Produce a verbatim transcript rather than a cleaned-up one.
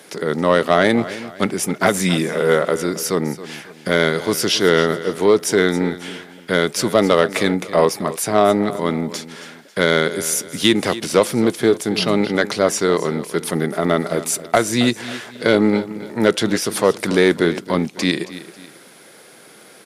äh, Neu-Rhein und ist ein Assi, äh, also ist so ein äh, russische Wurzeln, äh, Zuwandererkind aus Marzahn und äh, ist jeden Tag besoffen mit vierzehn schon in der Klasse und wird von den anderen als Assi ähm, natürlich sofort gelabelt und die